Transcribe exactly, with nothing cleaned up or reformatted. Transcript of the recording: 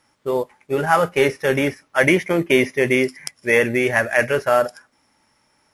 So you will have a case studies, additional case studies where we have addressed our